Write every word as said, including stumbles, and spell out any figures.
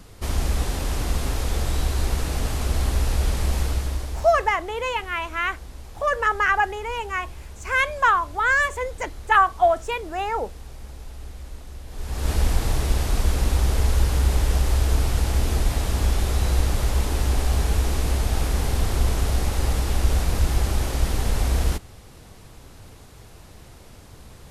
พูดแบบนี้ได้ยังไงฮะพูดมาๆแบบนี้ได้ยังไงฉันบอกว่าฉันจะจองโอเชียนวิว